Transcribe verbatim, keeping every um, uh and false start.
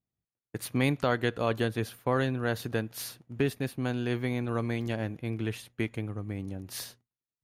Its main target audience is foreign residents, businessmen living in Romania and English-speaking Romanians.